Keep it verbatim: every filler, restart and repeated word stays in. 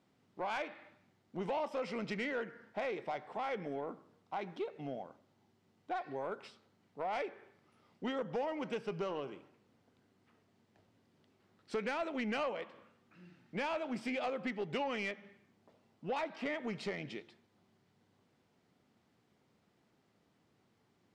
right? We've all social engineered, hey, if I cry more, I get more. That works, right? We were born with this ability. So now that we know it, now that we see other people doing it, why can't we change it?